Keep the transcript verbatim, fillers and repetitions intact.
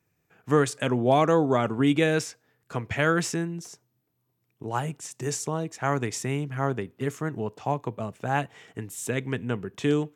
versus Eduardo Rodriguez. Comparisons, likes, dislikes, how are they same? How are they different? We'll talk about that in segment number two.